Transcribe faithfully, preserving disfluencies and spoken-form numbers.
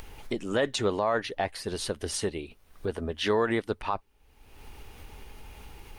It led to a large exodus of the city, with a majority of the pop